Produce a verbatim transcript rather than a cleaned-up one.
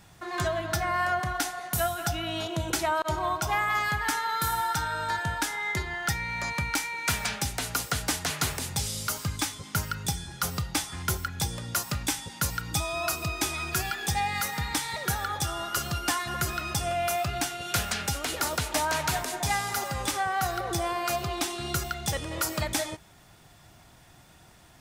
Đôi trao câu chuyện trầu cao, một em bé nô buộc ban ghế, tuổi học trò trong trắng thơ ngày, tình là tình.